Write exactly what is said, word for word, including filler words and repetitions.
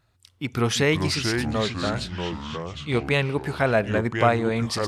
η προσέγγιση, η προσέγγιση της κοινότητας, η οποία είναι λίγο πιο χαλαρή, δηλαδή πάει ο Angels